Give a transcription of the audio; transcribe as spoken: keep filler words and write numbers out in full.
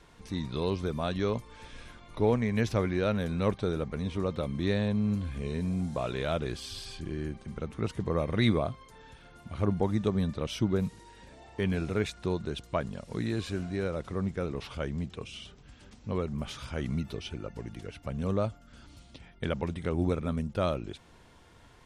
dos de mayo, con inestabilidad en el norte de la península, también en Baleares. Eh, temperaturas que por arriba bajar un poquito mientras suben en el resto de España. Hoy es el día de la crónica de los jaimitos. No haber más jaimitos en la política española, en la política gubernamental.